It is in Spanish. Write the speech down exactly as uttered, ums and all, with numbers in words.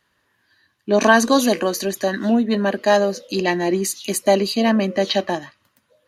Los rasgos del rostro están muy bien marcados y la nariz está ligeramente achatada.